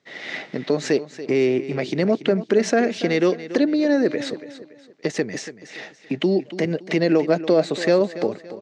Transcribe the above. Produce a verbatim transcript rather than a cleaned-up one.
Entonces, eh, imaginemos tu empresa generó tres millones de pesos ese mes y tú ten, tienes los gastos asociados por